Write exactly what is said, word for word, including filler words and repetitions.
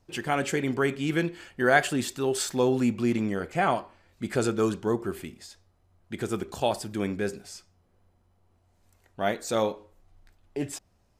you're kind of trading break even, you're actually still slowly bleeding your account because of those broker fees, because of the cost of doing business, right? So it's